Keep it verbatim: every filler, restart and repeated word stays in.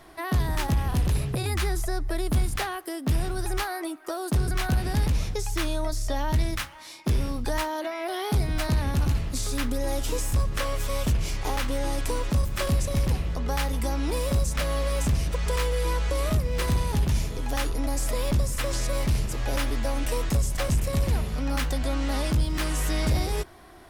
It's just a pretty face talker, good with his money, close to his mother. You see one sided, you got her right now. She'd be like, he's so perfect. I'd be like, oh, perfect. Nobody got me this nervous, but baby, I've been there. You're right in that same position, so baby, don't get this twisted. I'm not thinking maybe miss it.